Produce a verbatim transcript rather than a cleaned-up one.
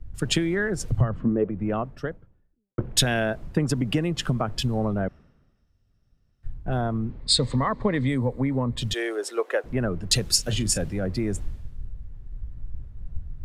for two years, apart from maybe the odd trip. But uh, things are beginning to come back to normal now. Um, so from our point of view, what we want to do is look at, you know, the tips, as you said, the ideas.